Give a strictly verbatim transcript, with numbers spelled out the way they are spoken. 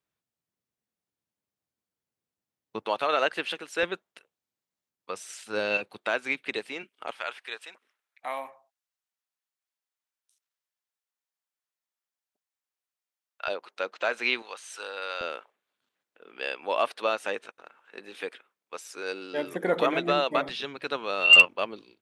كنت معتمد على الاكل بشكل ثابت. بس آه، كنت عايز اجيب كرياتين. عارف عارف الكرياتين؟ اه. ايوه، كنت كنت عايز اجيبه، بس آه، م- وقفت بقى ساعتها. هي دي الفكره. بس هي ال... الفكره كنت بعمل كمان بقى بعد انت. الجيم كده ب... بعمل